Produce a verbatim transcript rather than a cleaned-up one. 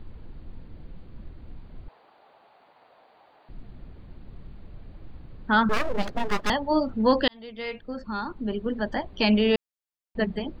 हाँ हाँ, बिल्कुल पता है वो वो कैंडिडेट को, हाँ बिल्कुल पता है, कैंडिडेट करते हैं।